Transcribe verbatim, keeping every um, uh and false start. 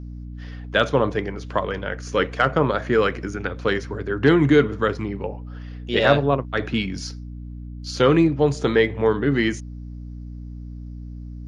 That's what I'm thinking is probably next. Like, Capcom, I feel like, is in that place where they're doing good with Resident Evil. They yeah. have a lot of I Ps. Sony wants to make more movies.